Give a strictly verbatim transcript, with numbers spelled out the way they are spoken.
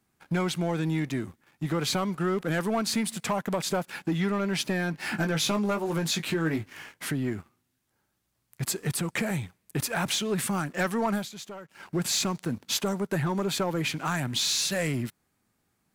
knows more than you do. You go to some group and everyone seems to talk about stuff that you don't understand, and there's some level of insecurity for you. It's, it's okay. It's absolutely fine. Everyone has to start with something. Start with the helmet of salvation. I am saved.